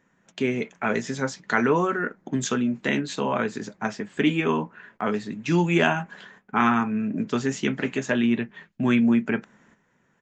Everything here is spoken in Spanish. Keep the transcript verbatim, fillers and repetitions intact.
que a veces hace calor, un sol intenso, a veces hace frío, a veces lluvia. Am, entonces siempre hay que salir muy, muy preparado